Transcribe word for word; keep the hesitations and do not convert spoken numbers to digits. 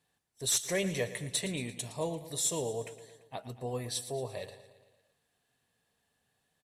The stranger continued to hold the sword at the boy's forehead.